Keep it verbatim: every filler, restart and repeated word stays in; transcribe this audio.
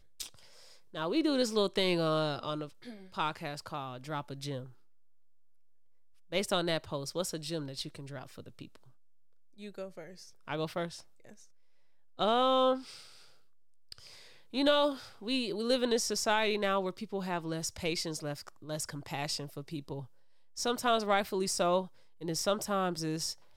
Now, we do this little thing uh, on the podcast called Drop a Gem. Based on that post, what's a gem that you can drop for the people? You go first. I go first? Yes. Um, you know, we, we live in this society now where people have less patience, less, less compassion for people. Sometimes rightfully so, and then sometimes it's